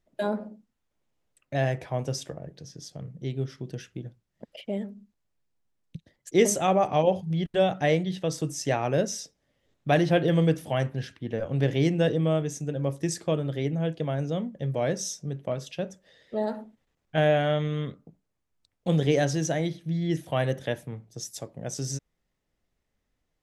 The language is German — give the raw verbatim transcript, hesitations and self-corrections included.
Ja, Äh, Counter-Strike, das ist so ein Ego-Shooter-Spiel. okay. Das Ist kenn aber auch wieder eigentlich was Soziales, weil ich halt immer mit Freunden spiele. Und wir reden da immer, wir sind dann immer auf Discord und reden halt gemeinsam im Voice, mit Voice-Chat. Ja, Ähm, und re also es ist eigentlich wie Freunde treffen, das Zocken. Also es ist